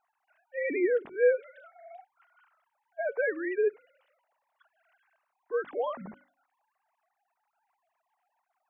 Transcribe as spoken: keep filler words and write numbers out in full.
any of this as I read it. First one.